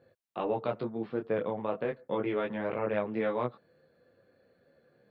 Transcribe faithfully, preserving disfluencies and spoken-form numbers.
Abokatu bufete on batek hori baino errore handiagoak...